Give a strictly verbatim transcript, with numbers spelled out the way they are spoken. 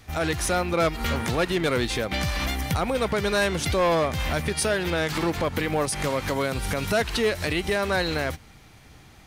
Александра Владимировича. А мы напоминаем, что официальная группа Приморского КВН ВКонтакте, региональная